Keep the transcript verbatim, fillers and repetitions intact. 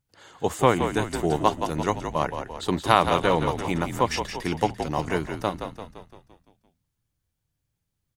och följde två vattendroppar som tävlade om att hinna först till botten av rutan.